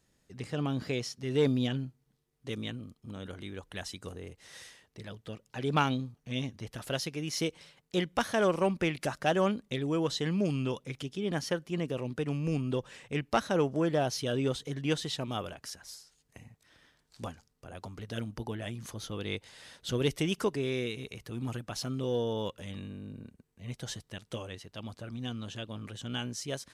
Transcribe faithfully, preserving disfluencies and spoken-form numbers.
de Hermann Hesse, de Demian, Demian, uno de los libros clásicos de, del autor alemán, ¿eh? de esta frase que dice: el pájaro rompe el cascarón, el huevo es el mundo, el que quiere nacer tiene que romper un mundo, el pájaro vuela hacia Dios, el Dios se llama Abraxas. ¿eh? Bueno, para completar un poco la info sobre, sobre este disco que estuvimos repasando en, en estos estertores. Estamos terminando ya con Resonancias,